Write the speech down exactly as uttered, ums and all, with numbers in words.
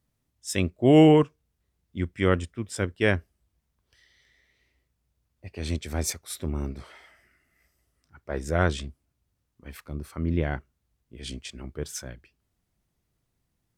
sem cor, e o pior de tudo, sabe o que é? É que a gente vai se acostumando. A paisagem vai ficando familiar e a gente não percebe.